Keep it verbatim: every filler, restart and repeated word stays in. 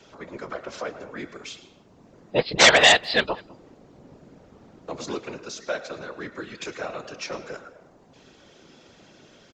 We can go back to fighting the Reapers. It's never that simple. I was looking at the specs on that Reaper you took out on Tuchanka.